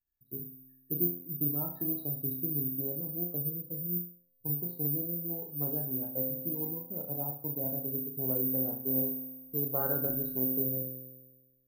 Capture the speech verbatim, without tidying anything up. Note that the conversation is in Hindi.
जी। तो जो दिमाग से जो संतुष्टि मिलती है ना, वो कहीं न कहीं उनको सोने में वो मज़ा नहीं आता, क्योंकि वो लोग ना रात को ग्यारह बजे तक मोबाइल चलाते हैं, फिर बारह बजे सोते हैं।